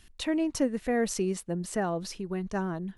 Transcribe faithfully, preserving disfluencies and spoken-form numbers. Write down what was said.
Turning to the Pharisees themselves, he went on,